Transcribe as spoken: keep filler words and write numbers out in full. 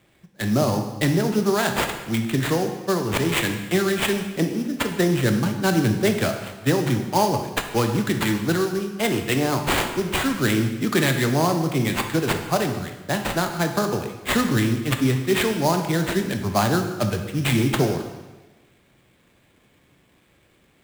and mow, and they'll do the rest. Weed control, fertilization, aeration, and even some things you might not even think of. They'll do all of it, while you could do literally anything else. With TruGreen, you can have your lawn looking as good as a putting green. That's not hyperbole. TruGreen is the official lawn care treatment provider of the P G A Tour.